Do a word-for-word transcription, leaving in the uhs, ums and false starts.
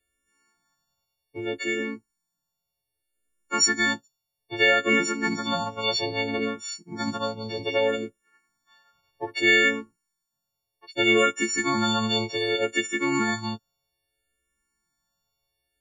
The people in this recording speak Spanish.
Porque está lo artístico en el ambiente artístico.